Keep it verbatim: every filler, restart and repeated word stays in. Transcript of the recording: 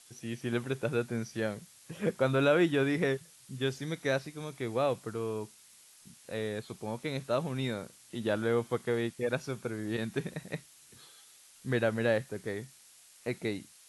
Sí, sí le prestaste atención. Cuando la vi, yo dije, yo sí me quedé así como que, wow, pero eh, supongo que en Estados Unidos. Y ya luego fue que vi que era superviviente. Mira, mira esto, ok. Ok.